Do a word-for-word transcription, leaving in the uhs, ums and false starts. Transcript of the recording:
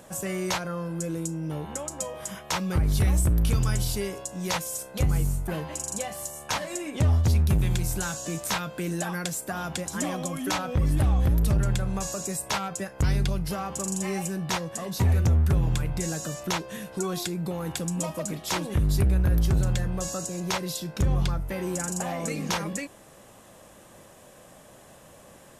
I say I don't really know. No, no. I'ma just kill my shit, yes, yes. My flow. Yes, yeah. She giving me sloppy, top it, learn how to stop it. I ain't gon' flop it. Told her the motherfucker stop it. I ain't gon' drop him, he isn't dope. Okay. She gonna blow my dick like a flute. Who is she going to motherfucking choose? She gonna choose on that motherfucking Yeti. She came on my fatty, I know.